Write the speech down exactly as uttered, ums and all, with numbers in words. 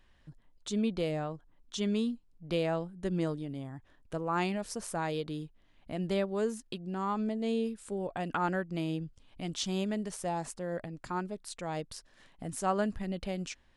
Jimmie Dale, Jimmie Dale the Millionaire, the Lion of Society, and there was ignominy for an honored name, and shame and disaster, and convict stripes, and sullen penitentiary.